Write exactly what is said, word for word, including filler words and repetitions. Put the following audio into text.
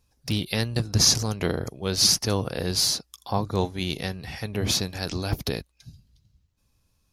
The end of the cylinder was still as Ogilvy and Henderson had left it.